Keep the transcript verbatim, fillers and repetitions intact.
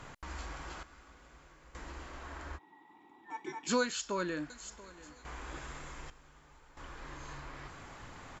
джой что ли